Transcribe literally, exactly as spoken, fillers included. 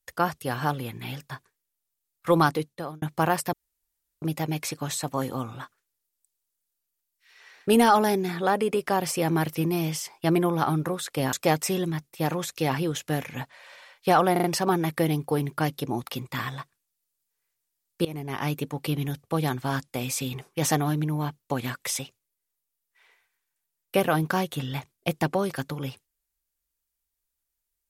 kahtia haljenneilta. Ruma tyttö on parasta, mitä Meksikossa voi olla. Minä olen Ladidi Garcia Martinez ja minulla on ruskeat silmät ja ruskea hiuspörrö ja olen samannäköinen kuin kaikki muutkin täällä. Pienenä äiti puki minut pojan vaatteisiin ja sanoi minua pojaksi. Kerroin kaikille, että poika tuli.